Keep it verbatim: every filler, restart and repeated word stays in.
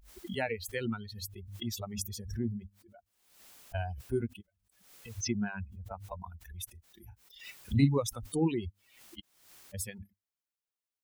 järjestelmällisesti islamistiset ryhmittyvät ää, pyrkivät etsimään ja tappamaan kristittyjä. Libyasta tuli sen